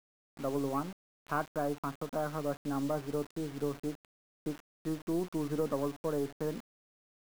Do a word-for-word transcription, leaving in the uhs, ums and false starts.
double one, third prize পাঁচশো টাকা সদস্য number zero three zero six six three two two zero double four eight seven